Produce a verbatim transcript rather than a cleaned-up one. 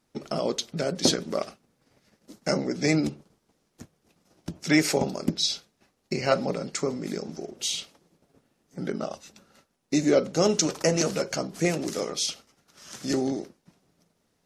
out that December. And within three, four months, he had more than twelve million votes in the North. If you had gone to any of the campaign with us, you